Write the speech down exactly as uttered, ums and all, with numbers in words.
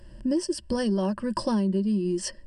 Missus Blaylock reclined at ease.